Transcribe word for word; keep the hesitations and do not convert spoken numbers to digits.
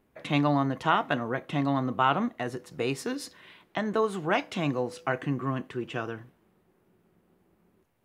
rectangle on the top and a rectangle on the bottom as its bases, and those rectangles are congruent to each other.